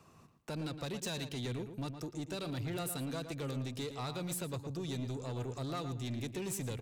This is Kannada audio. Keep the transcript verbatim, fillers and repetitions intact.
ತನ್ನ ಪರಿಚಾರಿಕೆಯರು ಮತ್ತು ಇತರ ಮಹಿಳಾ ಸಂಗಾತಿಗಳೊಂದಿಗೆ ಆಗಮಿಸಬಹುದು ಎಂದು ಅವರು ಅಲ್ಲಾವುದ್ದೀನ್ಗೆ ತಿಳಿಸಿದರು.